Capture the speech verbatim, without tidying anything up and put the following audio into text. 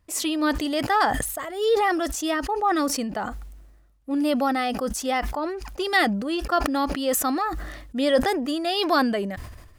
श्रीमतीले त साह्रै राम्रो चिया पो बनाउँछिन् त। उनले बनाएको चिया कम्तीमा दुई कप नपिएसम्म मेरो त दिनै बन्दैन।